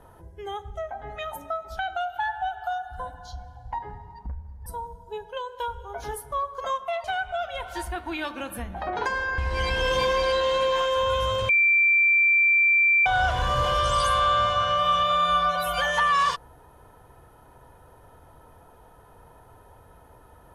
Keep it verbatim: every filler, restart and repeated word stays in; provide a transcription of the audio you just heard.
Natychmiast potrzebowała kochać. Co wyglądała przez okno i czekłam, jak przeskakuje ogrodzenie.